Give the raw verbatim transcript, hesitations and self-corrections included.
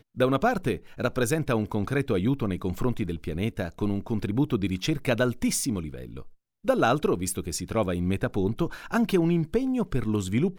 Da una parte rappresenta un concreto aiuto nei confronti del pianeta con un contributo di ricerca ad altissimo livello. Dall'altro, visto che si trova in metaponto, anche un impegno per lo sviluppo